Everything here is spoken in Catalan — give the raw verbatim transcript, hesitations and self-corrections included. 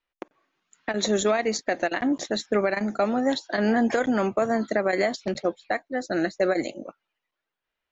Els usuaris catalans es trobaran còmodes en un entorn on poden treballar sense obstacles en la seva llengua.